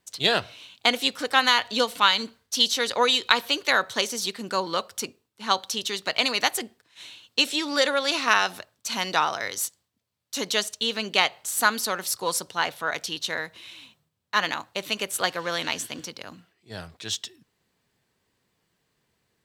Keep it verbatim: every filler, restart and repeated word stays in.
Yeah. And if you click on that, you'll find teachers, or you, I think there are places you can go look to help teachers. But anyway, that's a, if you literally have ten dollars to just even get some sort of school supply for a teacher, I don't know. I think it's like a really nice thing to do. Yeah. Just